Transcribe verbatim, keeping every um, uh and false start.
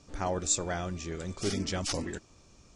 power to surround you, including jump over your